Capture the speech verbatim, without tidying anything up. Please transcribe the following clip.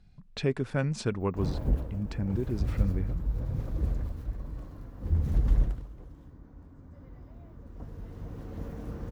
take offense at what was intended as a friendly help.